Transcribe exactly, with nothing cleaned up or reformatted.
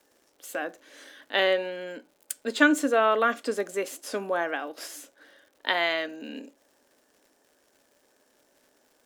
said, um, the chances are life does exist somewhere else. Um,